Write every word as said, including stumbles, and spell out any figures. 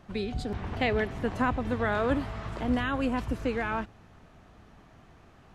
beach. Okay, we're at the top of the road, and now we have to figure out